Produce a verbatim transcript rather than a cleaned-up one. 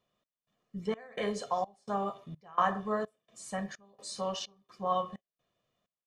There is also Dodworth Central Social Club.